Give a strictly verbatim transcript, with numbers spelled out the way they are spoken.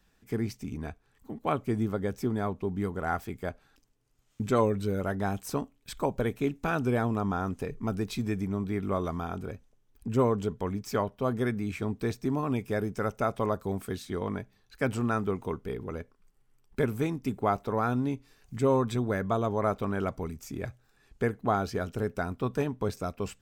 Cristina, con qualche divagazione autobiografica. George, ragazzo, scopre che il padre ha un amante, ma decide di non dirlo alla madre. George, poliziotto, aggredisce un testimone che ha ritrattato la confessione, scagionando il colpevole. Per ventiquattro anni George Webb ha lavorato nella polizia. Per quasi altrettanto tempo è stato